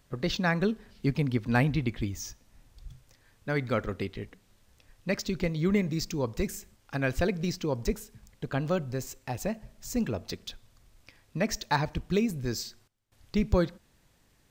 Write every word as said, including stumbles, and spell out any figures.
Rotation angle, you can give ninety degrees. Now it got rotated. Next you can union these two objects, and I'll select these two objects to convert this as a single object. Next I have to place this T-point